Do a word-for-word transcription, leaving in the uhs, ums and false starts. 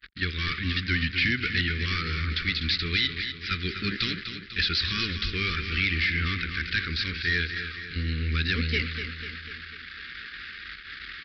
il y aura une vidéo YouTube et il y aura euh, un tweet, une story, ça vaut autant et ce sera entre avril et juin, tac tac tac, comme ça on fait, on va dire... Okay. On,